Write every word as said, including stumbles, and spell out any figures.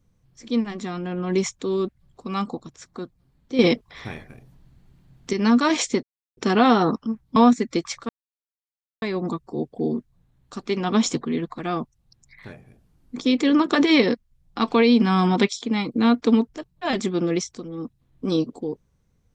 好きなジャンルのリストをこう何個か作って、はいはい。で、流してたら、合わせて近い音楽をこう、勝手に流してくれるから、はいはい。聴いてる中で、あ、これいいな、また聴きないなって思ったら、自分のリストのに、こう、